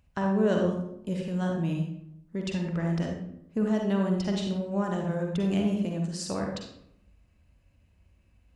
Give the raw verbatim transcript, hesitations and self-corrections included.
I will, if you let me, returned Brandon, who had no intention whatever of doing anything of the sort.